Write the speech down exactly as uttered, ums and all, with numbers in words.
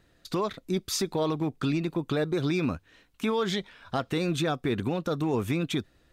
pastor e psicólogo clínico Kleber Lima, que hoje atende a pergunta do ouvinte